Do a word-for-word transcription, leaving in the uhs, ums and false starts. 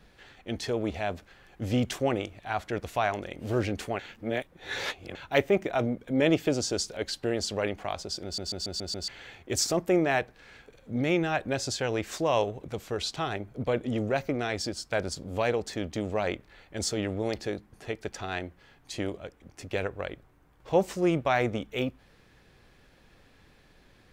until we have V twenty after the file name, version twenty. I think um, many physicists experience the writing process in this instance. It's something that may not necessarily flow the first time, but you recognize it's, that it's vital to do right, and so you're willing to take the time to, uh, to get it right. Hopefully by the eighth